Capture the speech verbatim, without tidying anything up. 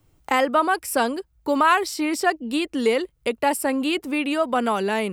एल्बमक सङ्ग कुमार शीर्षक गीत लेल एकटा सङ्गीत वीडियो बनौलनि।